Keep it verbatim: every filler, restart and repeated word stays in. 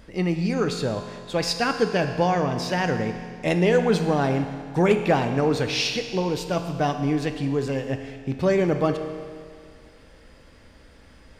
in a year or so. So I stopped at that bar on Saturday, and there was Ryan, great guy, knows a shitload of stuff about music. He was a, he played in a bunch.